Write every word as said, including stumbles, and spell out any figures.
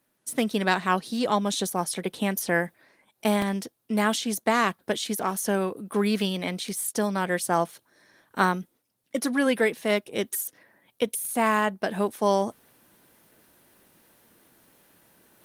Thinking about how he almost just lost her to cancer, and now she's back, but she's also grieving, and she's still not herself. Um, it's a really great fic. It's it's sad but hopeful.